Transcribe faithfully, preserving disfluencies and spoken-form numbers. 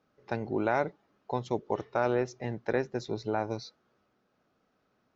Rectangular con soportales en tres de sus lados.